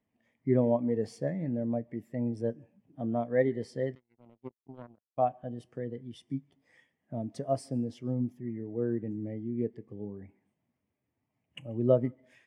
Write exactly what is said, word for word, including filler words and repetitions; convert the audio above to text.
you don't want me to say, and there might be things that I'm not ready to say that you're going to get me on the spot. I just pray that you speak um, to us in this room through your word, and may you get the glory. Uh, we love you.